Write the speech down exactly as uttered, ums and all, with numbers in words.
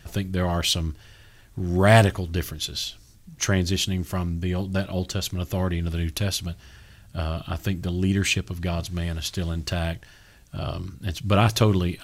I think there are some radical differences transitioning from the old, that Old Testament authority into the New Testament. Uh, I think the leadership of God's man is still intact. Um, it's, but I totally,